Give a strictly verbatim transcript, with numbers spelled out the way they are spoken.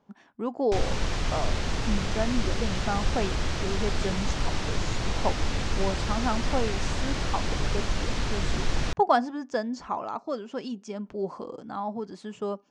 如果呃你跟你的另一半会有一些争吵的时候，我常常会思考的一个点就是，不管是不是争吵啦，或者说意见不合，然后或者是说